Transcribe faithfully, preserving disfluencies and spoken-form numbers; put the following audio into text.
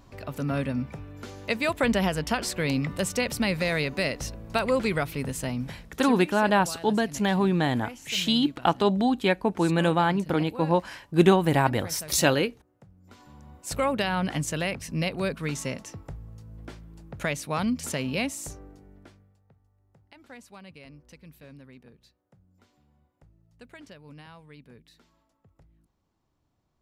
of the modem. If your printer has a touchscreen, the steps may vary a bit, but will be roughly the same. Kterou vykládá z obecného jména sheep, a to buď jako pojmenování pro někoho, kdo vyráběl střely. Scroll down and select Network Reset. Press one to say yes, and press one again to confirm the reboot. The printer will now reboot.